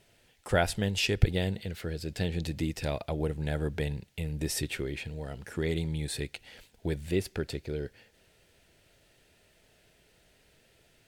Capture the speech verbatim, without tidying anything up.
craftsmanship again and for his attention to detail, I would have never been in this situation where I'm creating music with this particular